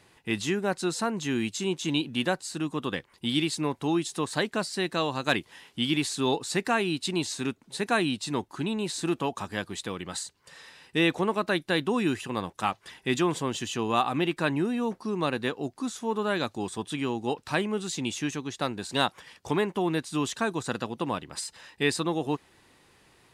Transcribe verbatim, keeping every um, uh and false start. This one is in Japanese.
じゅうがつさんじゅういちにちに離脱することでイギリスの統一と再活性化を図り、イギリスを世界一にする、世界一の国にすると確約しております。えー、この方一体どういう人なのか。えー、ジョンソン首相はアメリカニューヨーク生まれでオックスフォード大学を卒業後タイムズ紙に就職したんですが、コメントを捏造し解雇されたこともあります。えー、その後